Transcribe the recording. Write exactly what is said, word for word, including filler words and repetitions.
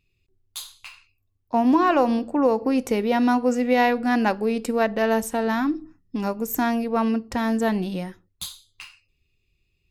Omwalo omukulu okuyita ebyamaguzi bya Uganda guyitibwa Dar es Salaam nga gusangibwa mu Tanzania.